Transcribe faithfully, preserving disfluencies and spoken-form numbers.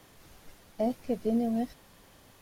es que tiene un eje.